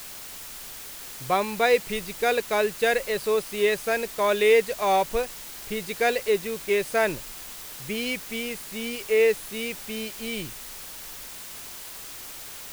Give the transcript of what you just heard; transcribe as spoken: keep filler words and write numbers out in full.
Bombay physical culture association college of physical education, B P C A C P E